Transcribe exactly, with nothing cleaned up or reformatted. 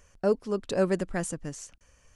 Oak looked over the precipice.